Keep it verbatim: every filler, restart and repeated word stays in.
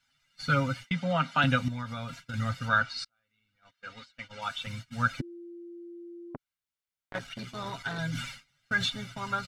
So if people want to find out more about the North River Arts Society, you know, if they're listening or watching, where can people, um, first and foremost,